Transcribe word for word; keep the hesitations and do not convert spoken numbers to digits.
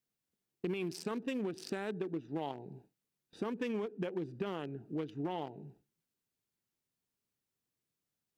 It means something was said that was wrong. Something that was done was wrong.